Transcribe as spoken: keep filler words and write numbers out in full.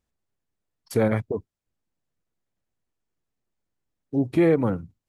Certo. O quê, mano?